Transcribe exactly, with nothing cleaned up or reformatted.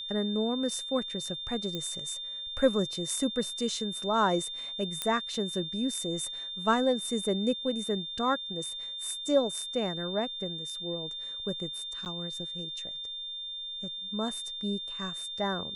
an enormous fortress of prejudices, privileges, superstitions, lies, exactions, abuses, violences, iniquities, and darkness still stand erect in this world with its towers of hatred. It must be cast down.